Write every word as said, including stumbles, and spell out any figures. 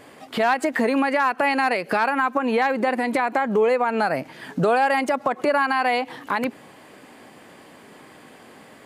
खेळाची खरी मजा आता येणार आहे, कारण आपण या विद्यार्थ्यांच्या हातात डोळे बांधणार आहे, डोळ्यावर यांच्या पट्टी राहणार आहे आणि